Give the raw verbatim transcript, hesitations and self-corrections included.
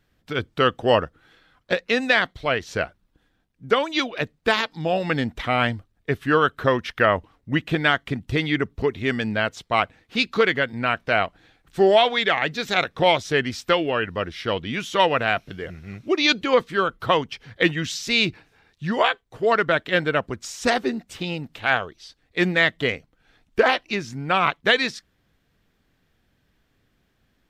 the third quarter. In that play set, don't you at that moment in time, if you're a coach, go, we cannot continue to put him in that spot. He could have gotten knocked out. For all we know, I just had a call saying he's still worried about his shoulder. You saw what happened there. Mm-hmm. What do you do if you're a coach and you see your quarterback ended up with seventeen carries in that game? That is not, that is